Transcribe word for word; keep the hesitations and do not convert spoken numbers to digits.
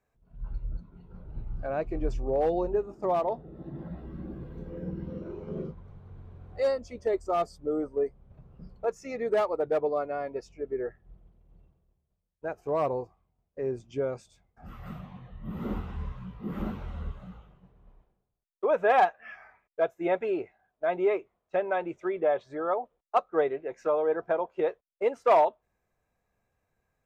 And I can just roll into the throttle. And she takes off smoothly. Let's see you do that with a double oh nine distributor. That throttle is just... With that, that's the M P ninety-eight ten ninety-three dash zero upgraded accelerator pedal kit installed.